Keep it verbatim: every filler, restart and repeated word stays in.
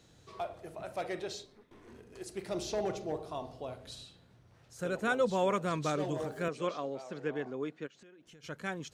سەرەتا لەو باوەڕەدان بارودۆخەکە زۆر ئاڵۆزتر دەبێت لەوەی پێشتر کێشەکانیش